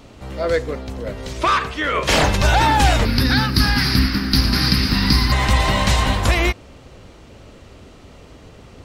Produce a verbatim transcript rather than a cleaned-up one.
Have a good rest. Fuck you!